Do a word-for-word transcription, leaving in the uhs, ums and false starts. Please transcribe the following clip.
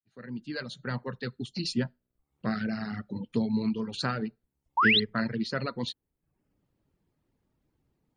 fue remitida a la Suprema Corte de Justicia para, como todo mundo lo sabe, eh, para revisar la constitución.